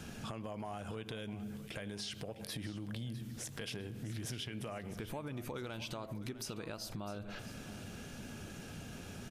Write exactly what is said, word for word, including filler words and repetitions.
Machen wir mal heute ein kleines Sportpsychologie-Special, wie wir so schön sagen. Bevor wir in die Folge rein starten, gibt es aber erstmal